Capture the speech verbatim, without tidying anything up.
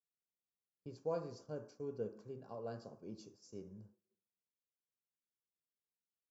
His voice is heard through the clean outlines of each scene.